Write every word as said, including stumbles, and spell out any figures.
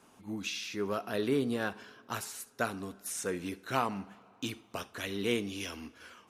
Гущего оленя останутся векам и поколениям.